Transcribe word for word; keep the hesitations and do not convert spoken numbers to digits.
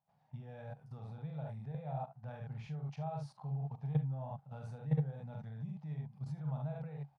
je dozorela ideja, da je prišel čas, ko bo potrebno zadeve nadgraditi oziroma najprej